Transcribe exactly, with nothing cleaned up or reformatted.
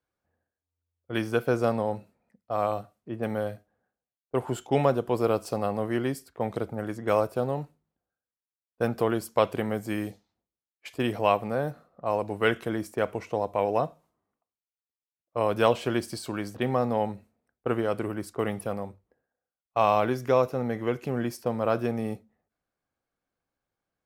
list Efezanom a ideme trochu skúmať a pozerať sa na nový list, konkrétne list Galatianom. Tento list patrí medzi štyri hlavné alebo veľké listy apoštola Pavla. Ďalšie listy sú list Rimanom, prvý a druhý list Korinťanom. A list Galatianom je k veľkým listom radený